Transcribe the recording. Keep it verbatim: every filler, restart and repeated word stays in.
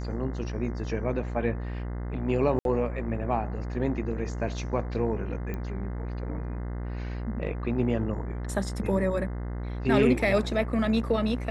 socializzo, non socializzo, cioè vado a fare il mio lavoro e me ne vado, altrimenti dovrei starci quattro ore là dentro ogni volta, no? E quindi mi annoio. Starci tipo ore e ore. No, Sì, l'unica è o ci vai con un amico o amica